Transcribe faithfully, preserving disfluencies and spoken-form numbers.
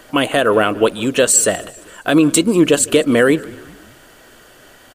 my head around what you just said. I mean, didn't you just get married?